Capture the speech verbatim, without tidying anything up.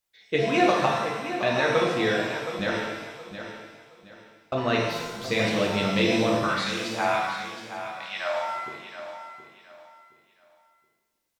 If we have a couple, and they're both here, and they're they're they're unlike stands for like, you know, maybe one person just have, you know, you know, you know, you know.